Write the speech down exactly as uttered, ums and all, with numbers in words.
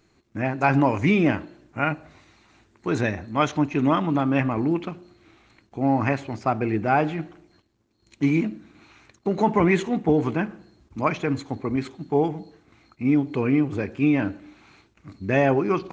né, das novinhas, né? Pois é, nós continuamos na mesma luta, com responsabilidade e com compromisso com o povo, né? Nós temos compromisso com o povo, Inho, Toinho, Zequinha, Del e outros